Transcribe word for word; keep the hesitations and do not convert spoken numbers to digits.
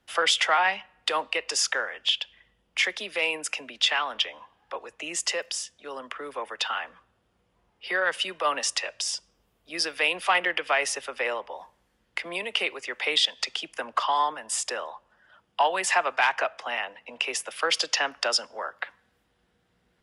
First try, don't get discouraged. Tricky veins can be challenging, but with these tips, you'll improve over time. Here are a few bonus tips. Use a vein finder device if available. Communicate with your patient to keep them calm and still. Always have a backup plan in case the first attempt doesn't work.